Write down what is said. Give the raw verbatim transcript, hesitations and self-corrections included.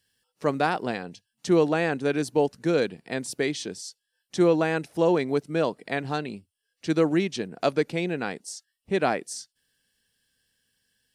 from that land to a land that is both good and spacious, to a land flowing with milk and honey, to the region of the Canaanites, Hittites,